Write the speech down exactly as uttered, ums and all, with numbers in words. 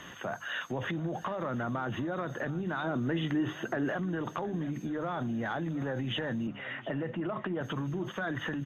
وفي مقارنة مع زيارة أمين عام مجلس الأمن القومي الإيراني علي لاريجاني التي لقيت ردود فعل سلبية